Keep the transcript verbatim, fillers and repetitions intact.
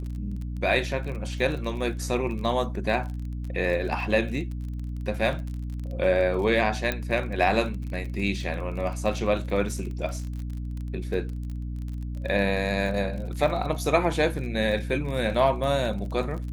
باي شكل من الاشكال ان هم يكسروا النمط بتاع آه، الاحلام دي. انت فاهم؟ آه، وعشان فاهم العالم ما ينتهيش يعني، وانه ما يحصلش بقى الكوارث اللي بتحصل في الفيلم. آه، فانا انا بصراحه شايف ان الفيلم نوعا ما مكرر،